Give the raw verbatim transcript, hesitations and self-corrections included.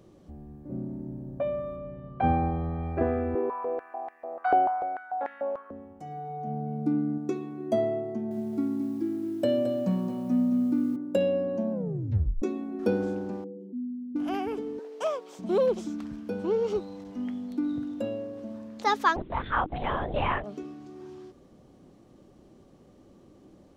这房子好漂亮。